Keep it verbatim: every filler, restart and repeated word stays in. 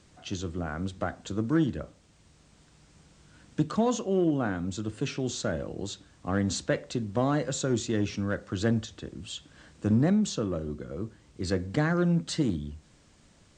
batches of lambs back to the breeder. Because all lambs at official sales are inspected by association representatives, the NEMSA logo is a guarantee